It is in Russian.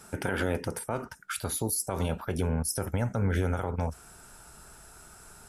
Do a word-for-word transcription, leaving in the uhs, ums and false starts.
отражает тот факт, что Суд стал необходимым инструментом международного